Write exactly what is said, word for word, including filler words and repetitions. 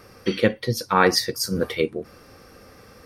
He kept his eyes fixed on the table.